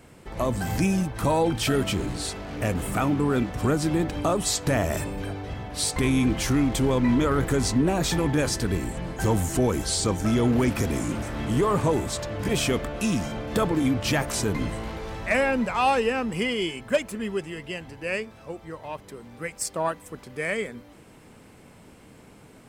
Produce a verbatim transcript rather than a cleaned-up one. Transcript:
of The Called Churches and founder and president of STAND. Staying true to America's national destiny, the voice of the awakening. Your host, Bishop E W Jackson. And I am he. Great to be with you again today. Hope you're off to a great start for today. And